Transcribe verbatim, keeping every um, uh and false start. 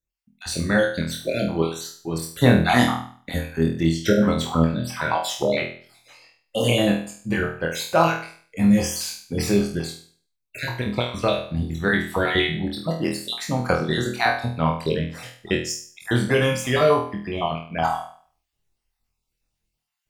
this American squad was, was pinned down, and the, these Germans were in this house, right? And they're they're stuck, and this this is this captain comes up, and he's very afraid, which maybe is fictional because it is a captain. No, I'm kidding. It's here's a good N C O. Keep me on now.